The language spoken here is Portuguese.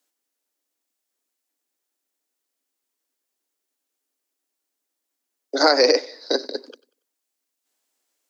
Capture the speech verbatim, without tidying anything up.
Ah, é?